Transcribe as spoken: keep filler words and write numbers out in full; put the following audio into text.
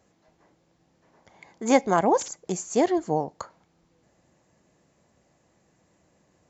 дед мороз и серый волк.